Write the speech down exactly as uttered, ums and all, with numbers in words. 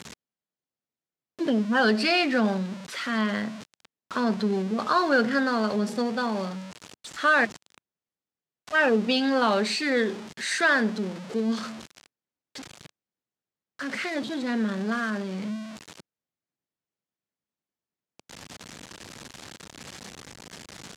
嗯，还有这种菜。哦，赌博哦，我有看到了，我搜到了，哈尔哈尔滨老式涮肚锅啊，看着确实还蛮辣的耶。